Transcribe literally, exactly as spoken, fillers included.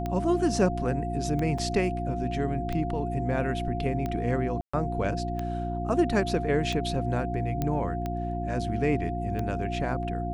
Although the Zeppelin is the main stake of the German people in matters pertaining to aerial conquest, other types of airships have not been ignored, as related in another chapter.